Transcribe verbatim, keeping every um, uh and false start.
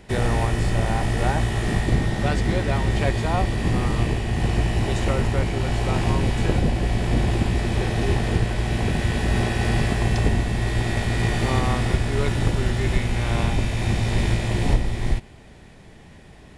The other ones uh, after that. That's good. That one checks out. Um, discharge pressure looks about normal too. Um, if you're looking for getting uh,